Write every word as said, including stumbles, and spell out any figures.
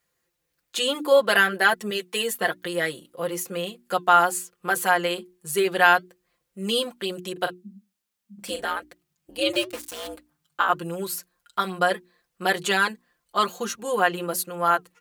चीन को बरामदात में तेज तरक्की आई और इसमें कपास, मसाले, जेवरात, नीम कीमती पत्थर, दांत, गेंडे के सींग, आबनूस, अंबर, मरजान और खुशबू वाली मसनूआत